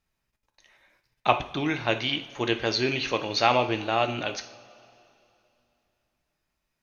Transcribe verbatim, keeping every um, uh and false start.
Abdul Hadi wurde persönlich von Osama bin Laden als